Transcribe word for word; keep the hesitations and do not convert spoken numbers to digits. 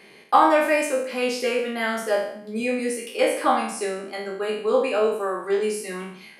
On their Facebook page, they've announced that new music is coming soon and the wait will be over really soon.